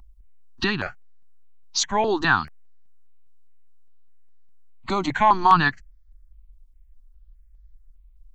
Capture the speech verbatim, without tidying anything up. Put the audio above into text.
Data. Scroll down. Go to CommMonic.